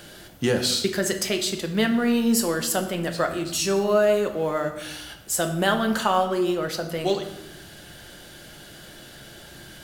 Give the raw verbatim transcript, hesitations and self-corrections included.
Yes. Because it takes you to memories or something that brought you joy or some melancholy or something. Well,